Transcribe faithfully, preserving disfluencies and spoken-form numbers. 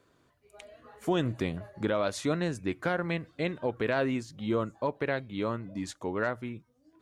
Fuente: Grabaciones de Carmen en Operadis-Opera-Discography.